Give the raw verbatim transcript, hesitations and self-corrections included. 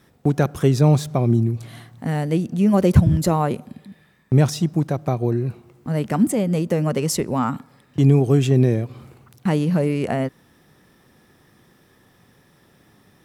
pour ta présence parmi nous. 誒，你與我哋同在。Merci pour ta parole. 我哋感謝你對我哋嘅説話。Qui nous régénère. 係去誒。